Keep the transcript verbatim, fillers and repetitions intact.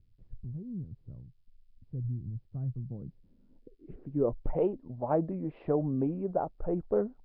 Explain yourself, said he in a stifled voice. If you are paid, why do you show me that paper?